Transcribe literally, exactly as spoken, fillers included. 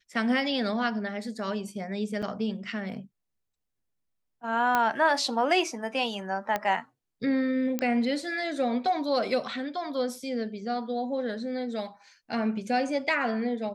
想看电影的话，可能还是找以前的一些老电影看。哎，啊，那什么类型的电影呢？大概？嗯，感觉是那种动作有含动作戏的比较多，或者是那种嗯比较一些大的那种